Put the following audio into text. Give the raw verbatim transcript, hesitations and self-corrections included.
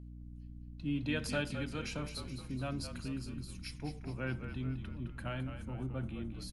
Die derzeitige Wirtschafts- und Finanzkrise ist strukturell bedingt und kein vorübergehendes